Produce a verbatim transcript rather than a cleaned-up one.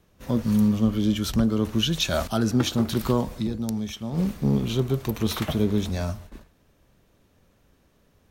od, można powiedzieć, ósmego roku życia, ale z myślą tylko jedną myślą, żeby po prostu któregoś dnia